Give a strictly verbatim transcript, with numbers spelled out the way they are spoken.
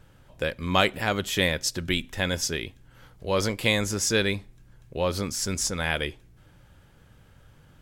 that might have a chance to beat Tennessee. Wasn't Kansas City, wasn't Cincinnati.